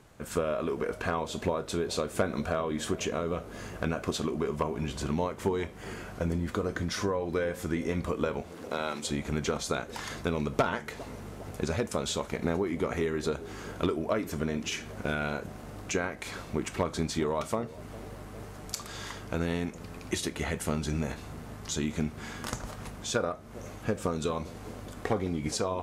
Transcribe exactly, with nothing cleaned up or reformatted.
If, uh, a little bit of power supplied to it, so phantom power, you switch it over and that puts a little bit of voltage into the mic for you, and then you've got a control there for the input level, um, so you can adjust that. Then on the back is a headphone socket. Now what you've got here is a, a little eighth of an inch uh, jack which plugs into your iPhone, and then you stick your headphones in there, so you can set up headphones on, plug in your guitar,